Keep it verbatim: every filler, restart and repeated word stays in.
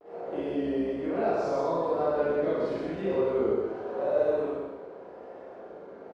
Et, et voilà, ça rentre dans la, comme je veux dire, le, euh,